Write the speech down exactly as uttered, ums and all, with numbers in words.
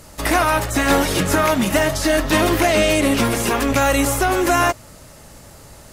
Cocktail, you told me that you've been waiting for somebody, somebody.